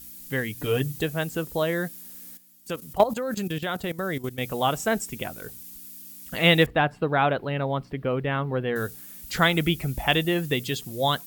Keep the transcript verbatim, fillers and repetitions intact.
very good defensive player. So Paul George and DeJounte Murray would make a lot of sense together. And if that's the route Atlanta wants to go down, where they're trying to be competitive, they just want